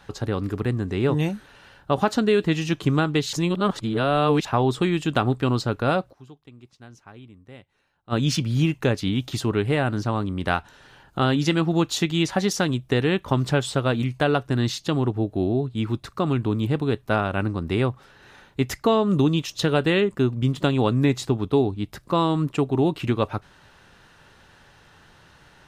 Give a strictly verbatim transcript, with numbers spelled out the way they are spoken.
차례 언급을 했는데요. 네. 화천대유 대주주 김만배 씨는 좌우 소유주 남욱 변호사가 구속된 게 지난 사 일인데 이십이 일까지 기소를 해야 하는 상황입니다. 이재명 후보 측이 사실상 이때를 검찰 수사가 일단락되는 시점으로 보고 이후 특검을 논의해보겠다라는 건데요. 이 특검 논의 주체가 될 그 민주당의 원내 지도부도 이 특검 쪽으로 기류가 바...